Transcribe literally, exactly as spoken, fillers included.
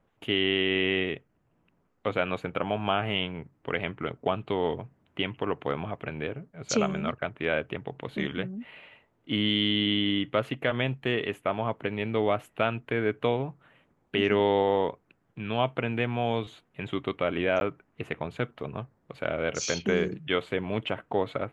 que, o sea, nos centramos más en, por ejemplo, en cuánto tiempo lo podemos aprender, o sea, la Sí. menor cantidad de tiempo posible. Ujú. Y básicamente estamos aprendiendo bastante de todo, Ujú. pero no aprendemos en su totalidad ese concepto, ¿no? O sea, de repente Sí. yo sé muchas cosas